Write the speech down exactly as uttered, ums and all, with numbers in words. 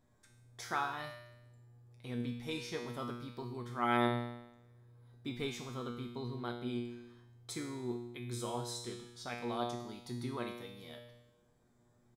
try and be patient with other people who are trying. Be patient with other people who might be too exhausted psychologically to do anything yet.